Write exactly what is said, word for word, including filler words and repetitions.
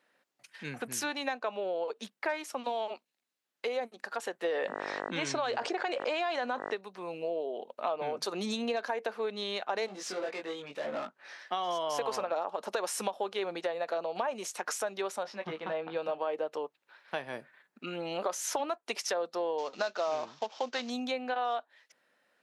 うんうん、普通になんかもう一回その エーアイ に書かせて、でその明らかに エーアイ だなって部分をあの、うん、ちょっと人間が書いた風にアレンジするだけでいいみたいな、あそれこそなんか例えばスマホゲームみたいになんかあの毎日たくさん量産しなきゃいけないような場合だとはい、はい、うん、なんかそうなってきちゃうとなんか、うん、本当に人間が